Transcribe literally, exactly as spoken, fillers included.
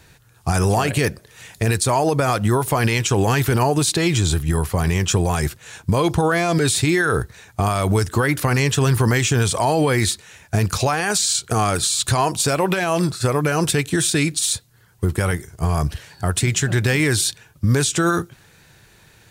I like right. it. And it's all about your financial life and all the stages of your financial life. Mo Param is here uh, with great financial information as always. And class, uh, calm, settle down, settle down, take your seats. We've got a, um, our teacher today is Mister